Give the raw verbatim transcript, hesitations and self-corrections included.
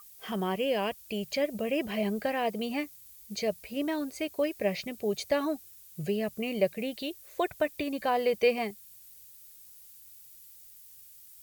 हमारे art teacher बड़े भयंकर आदमी हैं। जब भी मैं उनसे कोई प्रश्न पूछता हूँ, वे अपनी लकड़ी की फुट पट्टी निकाल लेते हैं।